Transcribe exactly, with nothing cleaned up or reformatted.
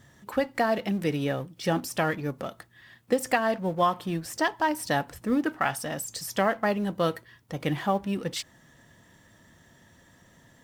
Quick guide and video, Jumpstart Your Book. This guide will walk you step by step through the process to start writing a book that can help you achieve